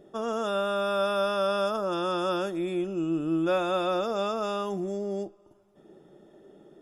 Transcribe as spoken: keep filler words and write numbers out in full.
إلا هو